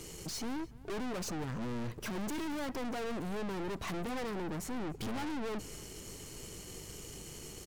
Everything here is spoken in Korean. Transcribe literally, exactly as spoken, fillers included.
것이 옳은 것이냐. 음. 견제를 해야 된다는 이유만으로 반대가 나는 것은 비난을 위한